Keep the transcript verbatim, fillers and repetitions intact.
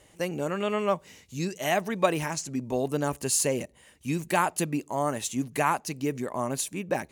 thing. No, no, no, no, no. You, everybody has to be bold enough to say it. You've got to be honest. You've got to give your honest feedback.